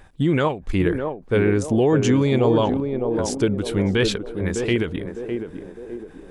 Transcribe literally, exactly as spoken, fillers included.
You know, Peter, that it is Lord Julian alone that stood between Bishop and his hate of you.